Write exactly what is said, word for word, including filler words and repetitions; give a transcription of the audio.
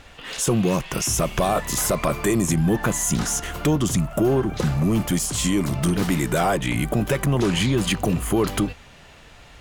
São botas, sapatos, sapatênis e mocassins, todos em couro com muito estilo, durabilidade e com tecnologias de conforto